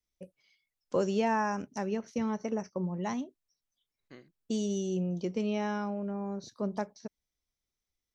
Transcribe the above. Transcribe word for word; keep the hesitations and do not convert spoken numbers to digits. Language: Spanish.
podía, había opción a hacerlas como online, mm. y yo tenía unos contactos